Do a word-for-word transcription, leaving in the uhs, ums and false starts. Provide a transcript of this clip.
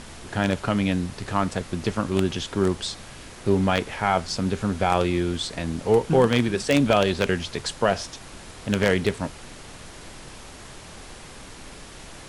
kind of coming into contact with different religious groups who might have some different values, and or, or maybe the same values that are just expressed in a very different